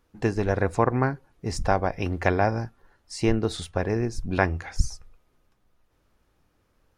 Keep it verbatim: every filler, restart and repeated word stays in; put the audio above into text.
Antes de la reforma estaba encalada, siendo sus paredes blancas.